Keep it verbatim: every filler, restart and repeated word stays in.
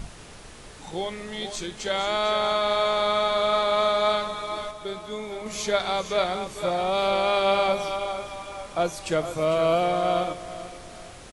خون می چکد به دوش ابوالفضل از کفن